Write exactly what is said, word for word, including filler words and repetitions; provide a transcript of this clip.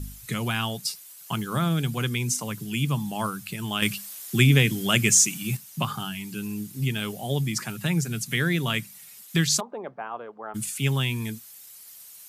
go out on your own and what it means to like leave a mark and like leave a legacy behind and, you know, all of these kind of things. And it's very like, there's something about it where I'm feeling